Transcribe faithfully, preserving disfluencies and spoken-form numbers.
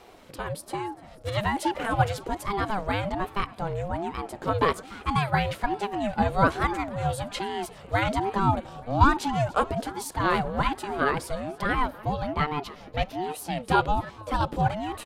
Times two. The devotee power just puts another random effect on you when you enter combat, and they range from giving you over a hundred wheels of cheese, random gold, launching you up into the sky way too high so you die of falling damage, making you see double, teleporting you to